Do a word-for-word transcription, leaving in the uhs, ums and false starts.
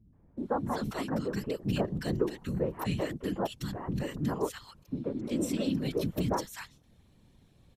Do phải có các điều kiện cần và đủ về hạ tầng kỹ thuật và hạ tầng xã hội, tiến sĩ Nguyễn Trung Việt cho rằng